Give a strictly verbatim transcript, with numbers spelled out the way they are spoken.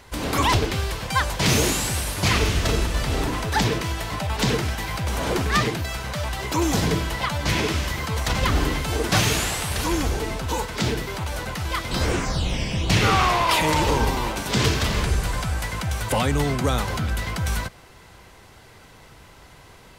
Final round.